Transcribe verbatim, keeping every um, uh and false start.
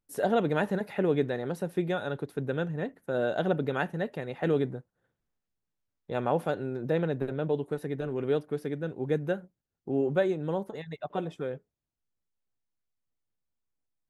بس اغلب الجامعات هناك حلوه جدا، يعني مثلا في جامعة انا كنت في الدمام هناك، فاغلب الجامعات هناك يعني حلوه جدا. يعني معروف ان دايما الدمام برضه كويسه جدا، والرياض كويسه جدا، وجده، وباقي المناطق يعني اقل شويه.